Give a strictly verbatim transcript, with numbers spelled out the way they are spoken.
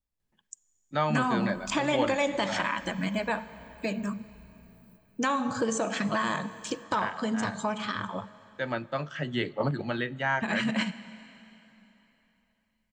น่องมันน่องคือไหนนะถ้าเล่นข้างบนก็เล่นแต่ขาแต่ไม่ได้แบบเป็นน่องน่องคือส่วนข้างล่างที่ต่ออ่าขึ้นจากข้อเท้าอ่ะ แต่มันต้องเขย่งเพราะมันถือว่ามันเล่นยากนะ